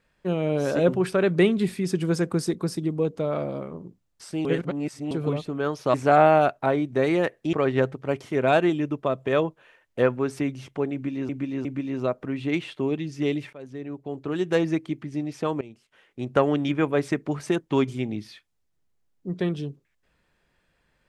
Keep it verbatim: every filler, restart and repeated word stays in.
É, a Apple Sim, Store é bem difícil de você consi- conseguir botar sim, coisa mesmo esse aplicativo lá. imposto mensal. Mas a, a ideia e projeto para tirar ele do papel é você disponibilizar para os gestores e eles fazerem o controle das equipes inicialmente. Então o nível vai ser por setor de início. Entendi.